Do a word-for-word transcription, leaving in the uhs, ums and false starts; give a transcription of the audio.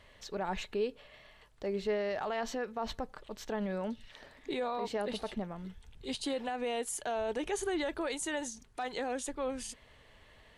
z urážky. Takže, ale já se vás pak odstraňuju. Jo, takže já to ještě, pak nemám. Ještě jedna věc. Uh, teďka se tady dělá takový incident s, paň, uh, s takovou